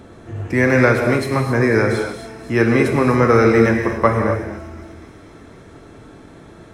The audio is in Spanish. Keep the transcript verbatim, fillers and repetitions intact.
Tiene las mismas medidas y el mismo número de líneas por página.